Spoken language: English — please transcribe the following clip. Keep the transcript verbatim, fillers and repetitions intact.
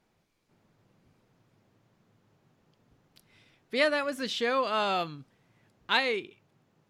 But yeah, that was the show. Um, I